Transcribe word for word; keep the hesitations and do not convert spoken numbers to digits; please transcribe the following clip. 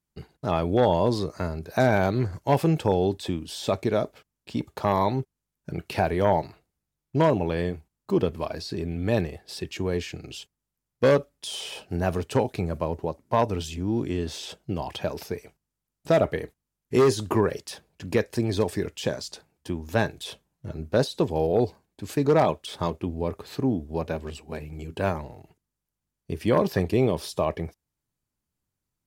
I was, and am, often told to suck it up, keep calm, and carry on. Normally, good advice in many situations. But never talking about what bothers you is not healthy. Therapy is great to get things off your chest, to vent, and best of all, to figure out how to work through whatever's weighing you down. If you're thinking of starting